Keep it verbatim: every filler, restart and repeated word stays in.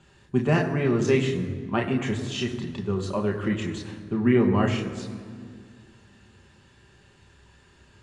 With that realization, my interest shifted to those other creatures, the real Martians.